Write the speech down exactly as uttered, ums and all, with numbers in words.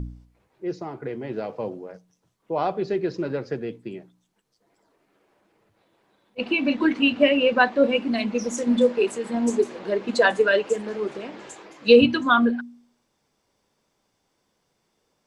इस आंकड़े में इजाफा हुआ है। तो आप इसे किस नज़र से देखती हैं? देखिए बिल्कुल ठीक है, ये बात तो है कि नब्बे परसेंट जो केसेस हैं वो घर की चारदीवारी के अंदर होते हैं। यही तो मामला